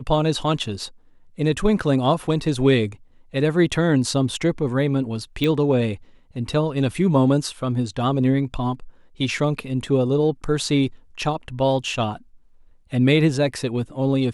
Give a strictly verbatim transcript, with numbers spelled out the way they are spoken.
upon his haunches. In a twinkling off went his wig. At every turn some strip of raiment was peeled away, until in a few moments from his domineering pomp he shrunk into a little pursy, chopped bald shot, and made his exit with only a